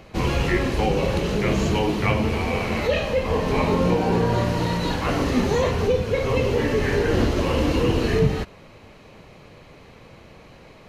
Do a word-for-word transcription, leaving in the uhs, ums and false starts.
Just slow down the line.